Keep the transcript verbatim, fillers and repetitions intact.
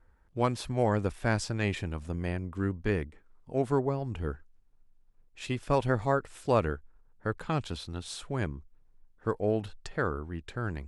Once more the fascination of the man grew big, overwhelmed her. She felt her heart flutter, her consciousness swim, her old terror returning.